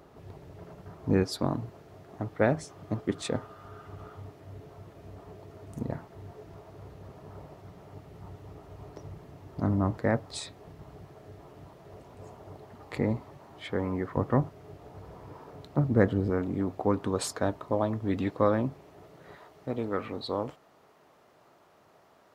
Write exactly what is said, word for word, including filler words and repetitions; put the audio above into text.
this one, and press and picture. Yeah, and now catch. Okay, showing you photo. Not bad result. You call to a Skype calling, video calling, very good result.